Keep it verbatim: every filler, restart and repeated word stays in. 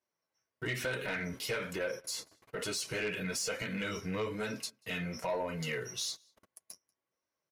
Rifet and Kevdet participated in the second new movement in following years.